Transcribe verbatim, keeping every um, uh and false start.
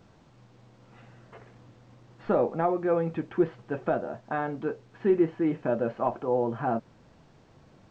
So, now we're going to twist the feather, and C D C feathers after all have